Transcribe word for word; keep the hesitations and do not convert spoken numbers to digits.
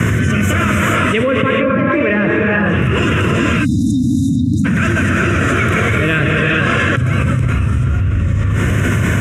Llevo el paquete aquí, verás. Verás, verás.